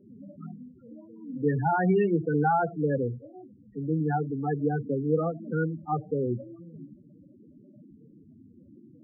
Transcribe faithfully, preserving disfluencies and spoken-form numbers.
The high is the last letter, and then you have the Madhya Kavura turn after it.